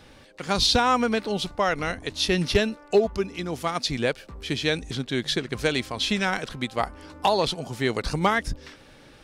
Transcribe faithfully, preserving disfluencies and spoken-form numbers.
We gaan samen met onze partner het Shenzhen Open Innovatie Lab. Shenzhen is natuurlijk Silicon Valley van China, het gebied waar alles ongeveer wordt gemaakt.